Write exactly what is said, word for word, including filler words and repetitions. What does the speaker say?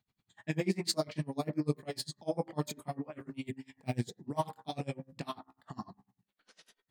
Amazing selection, reliably low prices, all the parts your car will ever need. That is rock auto dot com.